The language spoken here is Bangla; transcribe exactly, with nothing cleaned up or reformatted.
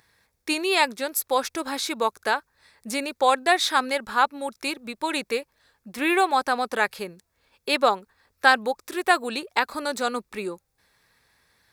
তিনি একজন স্পষ্টভাষী বক্তা যিনি পর্দার সামনের ভাবমূর্তির বিপরীতে দৃঢ় মতামত রাখেন এবং তাঁর বক্তৃতাগুলি এখনও জনপ্রিয়।